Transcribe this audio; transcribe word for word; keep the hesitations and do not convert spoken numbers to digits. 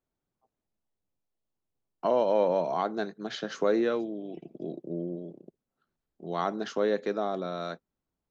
اه اه اه قعدنا نتمشى شوية و... و... و- وقعدنا شوية كده على